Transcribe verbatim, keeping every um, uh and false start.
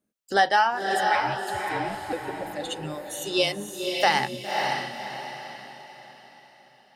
Vladar is a local professional C N fan.